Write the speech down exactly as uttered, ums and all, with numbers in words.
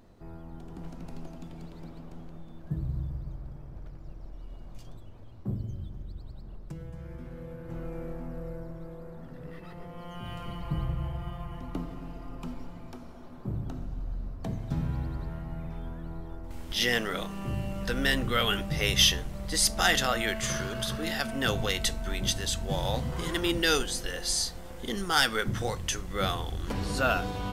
General, the men grow impatient. Despite all your troops, we have no way to breach this wall. The enemy knows this. In my report to Rome... Sir,